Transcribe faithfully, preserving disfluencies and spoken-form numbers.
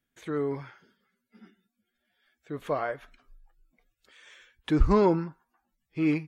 through, through five. To whom he